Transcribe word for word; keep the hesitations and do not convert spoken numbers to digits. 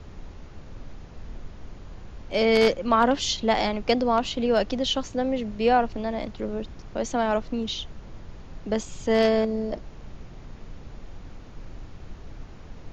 أه معرفش، لا يعني بجد معرفش ليه، واكيد الشخص ده مش بيعرف ان انا انتروفيرت، هو لسه ما يعرفنيش. بس أه